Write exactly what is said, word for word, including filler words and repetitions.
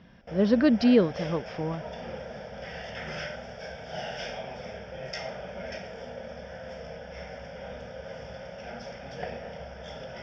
There's a good deal to hope for.